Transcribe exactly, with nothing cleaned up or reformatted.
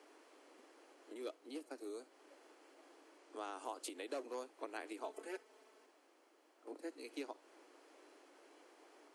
nhựa nhiếc các thứ ấy. Và họ chỉ lấy đồng thôi, còn lại thì họ hút hết, hút hết những cái kia họ